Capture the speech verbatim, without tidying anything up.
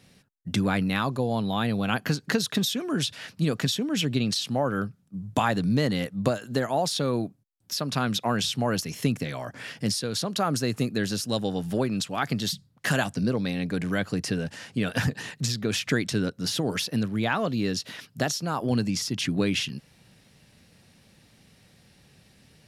Do I now go online and when I, cause, cause consumers, you know, consumers are getting smarter by the minute, but they're also sometimes aren't as smart as they think they are. And so sometimes they think there's this level of avoidance. Well, I can just cut out the middleman and go directly to the, you know, just go straight to the, the source. And the reality is that's not one of these situations.